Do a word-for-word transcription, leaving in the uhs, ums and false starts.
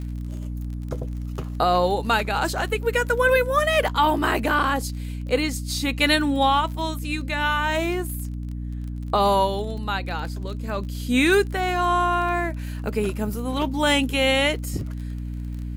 Oh my gosh, I think we got the one we wanted. Oh my gosh, it is chicken and waffles, you guys. Oh my gosh, look how cute they are. Okay, he comes with a little blanket.